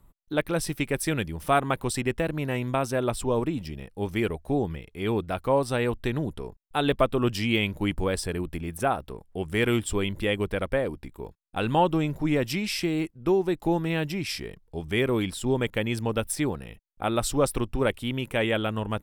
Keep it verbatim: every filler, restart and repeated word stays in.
La classificazione di un farmaco si determina in base alla sua origine, ovvero come e o da cosa è ottenuto, alle patologie in cui può essere utilizzato, ovvero il suo impiego terapeutico, al modo in cui agisce e dove come agisce, ovvero il suo meccanismo d'azione, alla sua struttura chimica e alla normativa